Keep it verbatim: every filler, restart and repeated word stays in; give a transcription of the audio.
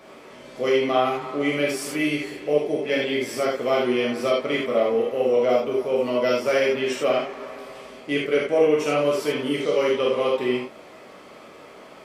kojima u ime svih okupljenih zahvaljujem za pripravu ovoga duhovnoga zajedništva i preporučamo se njihovoj dobroti